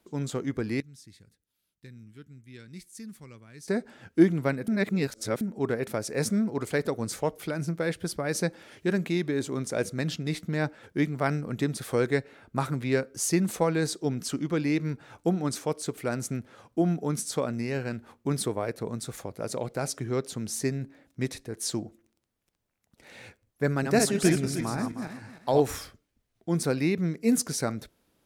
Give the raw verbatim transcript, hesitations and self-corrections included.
unser Überleben sichert. Denn würden wir nicht sinnvollerweise irgendwann etwas oder etwas essen oder vielleicht auch uns fortpflanzen beispielsweise, ja, dann gäbe es uns als Menschen nicht mehr irgendwann und demzufolge machen wir Sinnvolles, um zu überleben, um uns fortzupflanzen, um uns zu ernähren und so weiter und so fort. Also auch das gehört zum Sinn mit dazu. Wenn man das übrigens mal auf unser Leben insgesamt